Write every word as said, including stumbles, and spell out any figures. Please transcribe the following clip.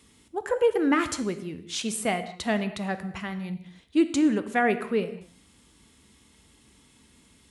"What can be the matter with you?" she said, turning to her companion. "You do look very queer."